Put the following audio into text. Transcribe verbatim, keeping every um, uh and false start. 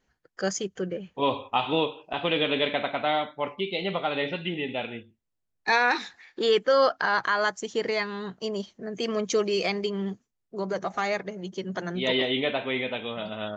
ke situ deh. Oh, aku aku dengar-dengar kata-kata Porky kayaknya bakal ada yang sedih nih ntar nih. Ah, itu uh, alat sihir yang ini nanti muncul di ending Goblet of Fire deh bikin Iya penentu. iya ingat aku ingat aku.